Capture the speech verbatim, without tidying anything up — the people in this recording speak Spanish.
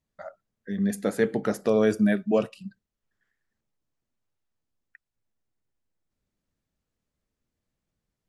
En estas épocas todo es networking.